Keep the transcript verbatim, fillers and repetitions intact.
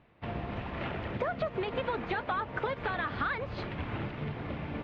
Don't just make people jump off cliffs on a hunch!